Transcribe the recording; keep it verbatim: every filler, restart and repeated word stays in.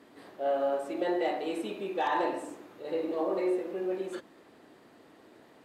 uh, cement and A C P panels. Uh, nowadays everybody is